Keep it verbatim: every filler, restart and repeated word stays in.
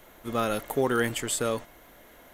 about a quarter inch or so.